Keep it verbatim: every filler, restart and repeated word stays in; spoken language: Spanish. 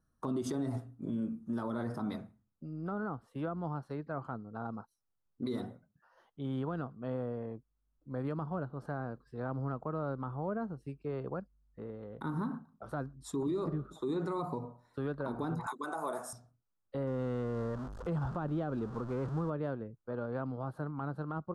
Condiciones mm, laborales también. No, no, no, sí vamos a seguir trabajando, nada más. Bien, Y bueno, me, me dio más horas, o sea, llegamos a un acuerdo de más horas, así que bueno, eh, ajá. o sea, Subió, tri- subió el trabajo. subió el ¿A trabajo, cuántas, sí. a cuántas horas? Eh, es más variable, porque es muy variable, pero digamos, va a ser, van a ser más